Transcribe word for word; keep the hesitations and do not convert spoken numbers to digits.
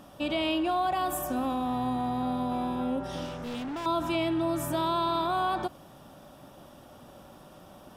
Em oração, e move-nos a